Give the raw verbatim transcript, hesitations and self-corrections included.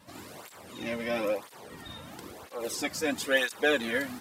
Yeah, we got a, a six inch raised bed here.